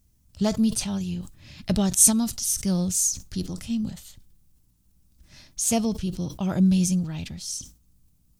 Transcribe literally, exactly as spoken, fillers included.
let me tell you about some of the skills people came with. Several people are amazing writers.